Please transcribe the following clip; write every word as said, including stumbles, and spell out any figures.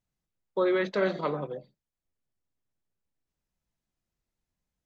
পরিবেশটা বেশ ভালো হবে।